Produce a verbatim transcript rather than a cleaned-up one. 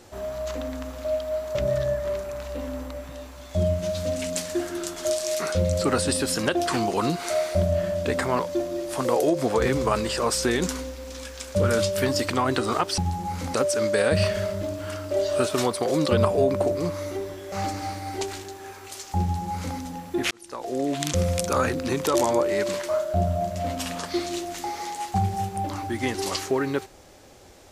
So, das ist jetzt der Neptunbrunnen. Den kann man von da oben, wo wir eben waren, nicht aussehen. Weil der befindet sich genau hinter so einem Absatz im Berg. Das heißt, wenn wir uns mal umdrehen, nach oben gucken. Jedenfalls da oben, da hinten hinter waren wir eben. Wir gehen jetzt mal vor den Neptun.